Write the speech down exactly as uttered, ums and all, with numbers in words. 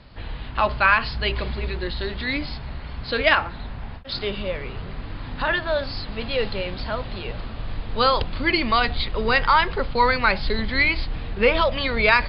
how fast they completed their surgeries. So yeah. Mr. Harry, how do those video games help you? Well, pretty much when I'm performing my surgeries, they help me react